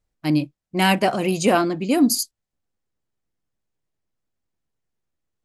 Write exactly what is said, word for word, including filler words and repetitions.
Hani nerede arayacağını biliyor musun?